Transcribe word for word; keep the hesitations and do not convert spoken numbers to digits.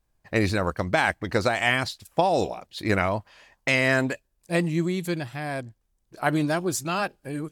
And he's never come back because I asked follow-ups, you know, and... And you even had, I mean, that was not,